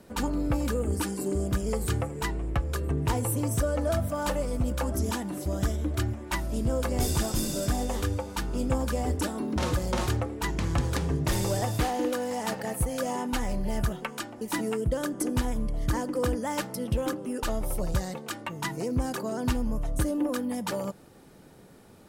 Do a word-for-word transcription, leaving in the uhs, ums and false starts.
I see solo foreign, he put his hand for head. He no get umbrella, he no get umbrella. Well, fellow, I can say I'm my never. If you don't mind, I go like to drop you off for yard.